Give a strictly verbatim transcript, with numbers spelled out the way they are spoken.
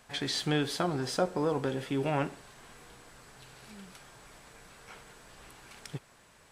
Actually smooth some of this up a little bit if you want.